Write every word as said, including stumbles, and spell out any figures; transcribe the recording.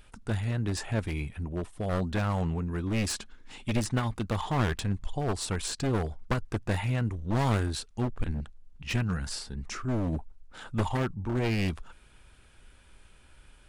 The hand is heavy and will fall down when released. It is not that the heart and pulse are still, but that the hand was open, generous, and true. The heart brave,